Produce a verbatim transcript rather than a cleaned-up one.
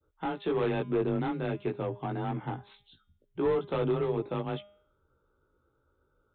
هرچه باید بدونم در کتابخانه‌ام هست. دور تا دور اتاقش